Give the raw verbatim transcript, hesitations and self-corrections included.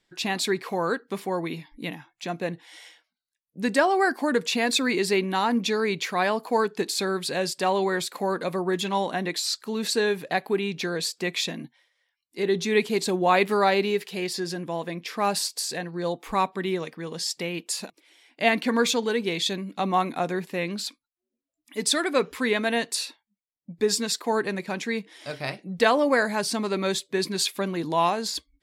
Chancery Court, before we, you know, jump in. The Delaware Court of Chancery is a non-jury trial court that serves as Delaware's court of original and exclusive equity jurisdiction. It adjudicates a wide variety of cases involving trusts and real property, like real estate, and commercial litigation, among other things. It's sort of a preeminent business court in the country. Okay. Delaware has some of the most business-friendly laws.